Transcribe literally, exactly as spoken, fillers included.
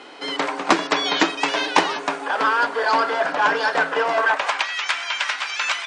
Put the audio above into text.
तमाम गिरोह दे अख्तियारियां दे